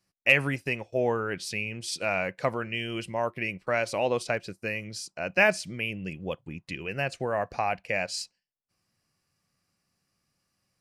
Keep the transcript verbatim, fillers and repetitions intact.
everything horror, it seems. Uh, cover news, marketing, press, all those types of things. Uh, that's mainly what we do, and that's where our podcasts